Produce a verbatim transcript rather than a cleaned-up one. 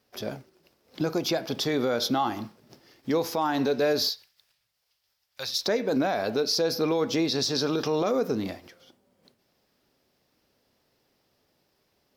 look at chapter two, verse nine, you'll find that there's a statement there that says the Lord Jesus is a little lower than the angels.